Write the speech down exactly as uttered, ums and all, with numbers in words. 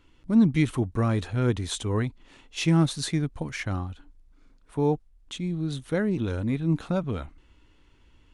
When the beautiful bride heard his story, she asked to see the potsherd, for she was very learned and clever.